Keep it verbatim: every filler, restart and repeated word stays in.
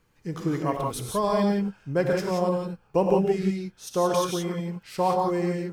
including Optimus Prime, Megatron, Bumblebee, Starscream, Shockwave,